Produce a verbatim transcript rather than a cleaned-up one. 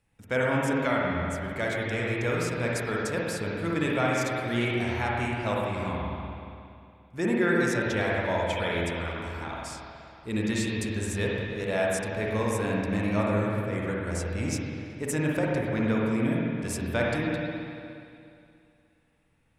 With Better Homes and Gardens, we've got your daily dose of expert tips and proven advice to create a happy, healthy home. Vinegar is a jack of all trades around the house. In addition to the zip it adds to pickles and many other favorite recipes, it's an effective window cleaner, disinfectant,